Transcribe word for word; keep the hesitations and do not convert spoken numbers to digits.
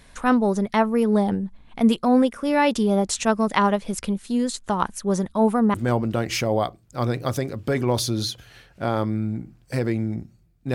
trembled in every limb, and the only clear idea that struggled out of his confused thoughts was an overmatched... Melbourne don't show up. I think I think a big loss is um, having